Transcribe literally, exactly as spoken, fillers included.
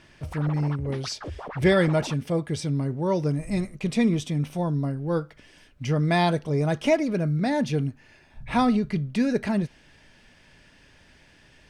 for me was very much in focus in my world, and, and it continues to inform my work dramatically. And I can't even imagine how you could do the kind of